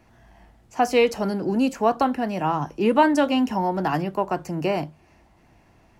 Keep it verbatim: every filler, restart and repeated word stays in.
사실 저는 운이 좋았던 편이라 일반적인 경험은 아닐 것 같은 게